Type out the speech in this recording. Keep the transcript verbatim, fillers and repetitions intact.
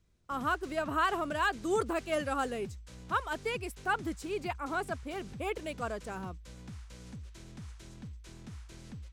अहाँक व्यवहार हमरा दूर धकेल रहल अछि। हम एतेक स्तब्ध छी जे अहाँसँ फेर भेँट नहि करय चाहब।